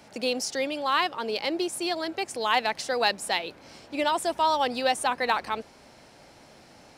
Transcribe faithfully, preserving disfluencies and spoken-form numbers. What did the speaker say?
The game's streaming live on the N B C Olympics Live Extra website. You can also follow on U S soccer dot com.